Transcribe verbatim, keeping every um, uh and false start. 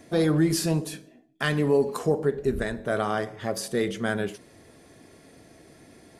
A recent annual corporate event that I have stage managed.